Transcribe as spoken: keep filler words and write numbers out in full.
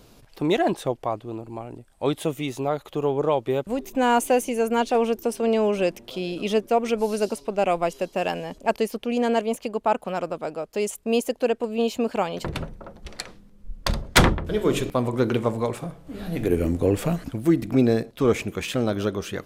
To mi ręce opadły normalnie. Ojcowizna, którą robię. Wójt na sesji zaznaczał, że to są nieużytki i że dobrze byłoby zagospodarować te tereny. A to jest otulina Narwińskiego Parku Narodowego. To jest miejsce, które powinniśmy chronić. Panie wójcie, pan w ogóle grywa w golfa? Ja nie grywam w golfa. Wójt gminy Turośń Kościelna Grzegorz Jakub.